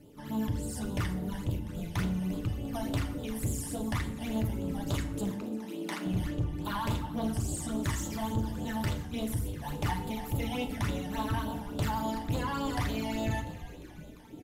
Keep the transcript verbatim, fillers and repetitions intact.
It's like I can't figure it out.